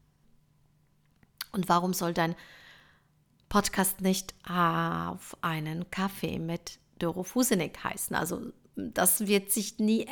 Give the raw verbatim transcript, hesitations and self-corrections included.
Und warum soll dein Podcast nicht auf einen Kaffee mit Doro Fusenek heißen? Also das wird sich nie